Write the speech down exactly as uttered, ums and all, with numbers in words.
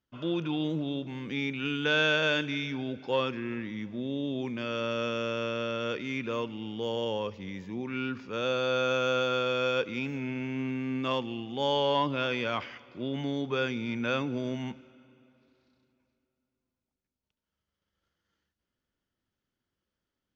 نعبدهم إلا ليقربونا إلى الله زلفى إن الله يحكم بينهم